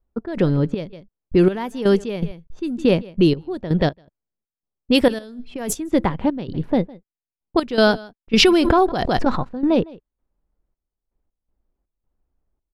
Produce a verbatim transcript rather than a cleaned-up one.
各种邮件，比如垃圾邮件、信件、礼物等等。你可能需要亲自打开每一份，或者只是为高管做好分类。